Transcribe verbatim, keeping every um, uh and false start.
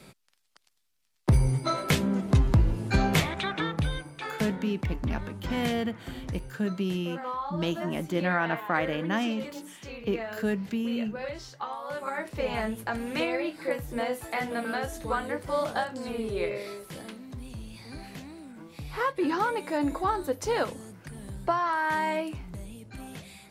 Could be picking up a kid. It could be making a dinner on a Friday night. It could be... We wish all of our fans a Merry Christmas and the most wonderful of New Year's. Happy Hanukkah and Kwanzaa too. Bye.